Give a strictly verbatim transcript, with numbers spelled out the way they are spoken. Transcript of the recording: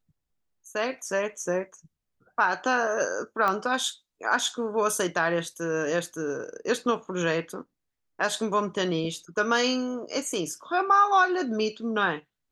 Certo, certo, certo. Pá, tá, pronto, acho, acho que vou aceitar este, este, este novo projeto. Acho que me vou meter nisto. Também, é assim, se correr mal, olha, admito-me, não é?